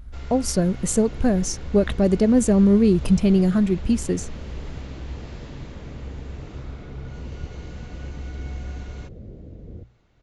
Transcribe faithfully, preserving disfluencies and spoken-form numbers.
Also, a silk purse, worked by the demoiselle Marie, containing a hundred pieces.